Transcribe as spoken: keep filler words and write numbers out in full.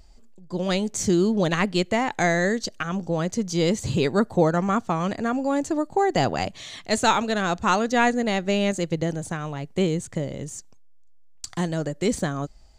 going to, when I get that urge, I'm going to just hit record on my phone and I'm going to record that way. And so I'm going to apologize in advance if it doesn't sound like this, because I know that this sounds